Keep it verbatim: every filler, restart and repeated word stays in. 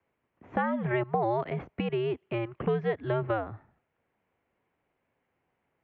San Remo è spirit and closet lover.